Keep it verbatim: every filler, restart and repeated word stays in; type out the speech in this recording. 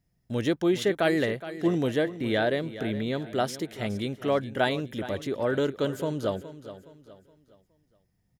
म्हजे पयशे काडले, पूण म्हज्या TRM premium plastic hanging cloth drying क्लिपाची order confirm जावंक